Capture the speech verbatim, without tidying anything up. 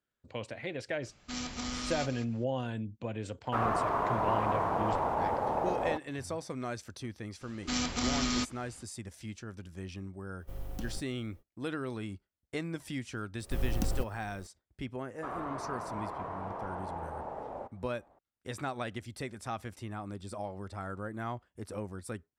opposed to, hey, this guy's seven and one, but his opponents are combined of losing record. Well, and, and it's also nice for two things for me. One, it's nice to see the future of the division where you're seeing literally in the future, this division still has people, and I'm sure some of these people are in the thirties or whatever, but it's not like if you take the top fifteen out and they just all retired right now, it's over. It's like